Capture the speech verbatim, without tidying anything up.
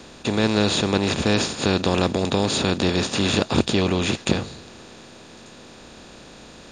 humaine se manifeste dans l'abondance des vestiges archéologiques.